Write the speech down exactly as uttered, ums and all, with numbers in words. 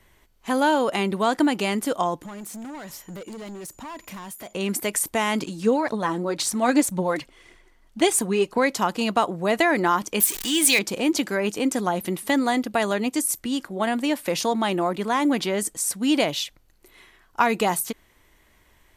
Hello and welcome again to All Points North, the Yle News podcast that aims to expand your language smorgasbord. This week we're talking about whether or not it's easier to integrate into life in Finland by learning to speak one of the official minority languages, Swedish. Our guest